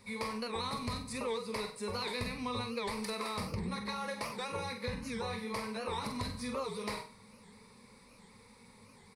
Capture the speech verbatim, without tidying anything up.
ఉండరా మంచి రోజులు వచ్చేదాకా నిమ్మలంగా ఉండరా ఉన్న కాడే ఉండరా గంజి దాగి ఉండరా మంచి రోజులు